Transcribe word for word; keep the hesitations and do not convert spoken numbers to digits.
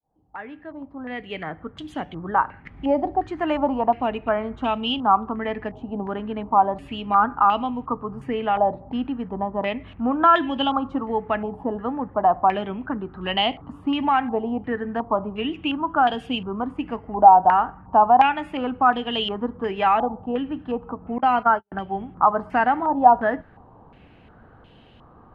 அழிக்க வைத்துள்ளனர் என குற்றம் சாட்டியுள்ளார். எதிர்க்கட்சித் தலைவர் எடப்பாடி பழனிசாமி, நாம் தமிழர் கட்சியின் ஒருங்கிணைப்பாளர் சீமான், அமமுக பொதுச் செயலாளர் டிடிவி தினகரன், முன்னாள் முதலமைச்சர் ஓ பன்னீர்செல்வம் உட்பட பலரும் கண்டித்துள்ளனர். சீமான் வெளியிட்டிருந்த பதிவில் திமுக அரசை விமர்சிக்க கூடாதா, தவறான செயல்பாடுகளை எதிர்த்து யாரும் கேள்வி கேட்க கூடாதா எனவும் அவர் சரமாரியாக